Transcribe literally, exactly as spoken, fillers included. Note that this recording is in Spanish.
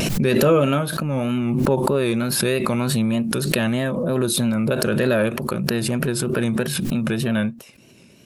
de todo, ¿no? Es como un poco de, no sé, de conocimientos que han ido evolucionando a través de la época, entonces siempre es súper impers- impresionante.